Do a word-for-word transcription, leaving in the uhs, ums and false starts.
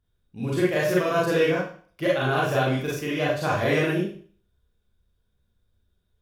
مجھے کیسے پتہ چلے گا کہ انار ذیابیطس کے لیے اچھا ہے یا نہیں؟